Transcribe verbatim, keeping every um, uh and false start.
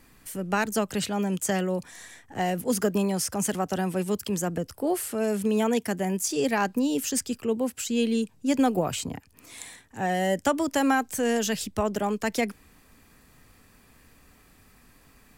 w bardzo określonym celu, w uzgodnieniu z konserwatorem wojewódzkim zabytków, w minionej kadencji radni wszystkich klubów przyjęli jednogłośnie. To był temat, że hipodrom, tak jak